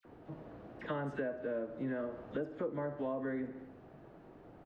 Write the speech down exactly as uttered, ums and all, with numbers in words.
concept of, you know, let's put Mark Wahlberg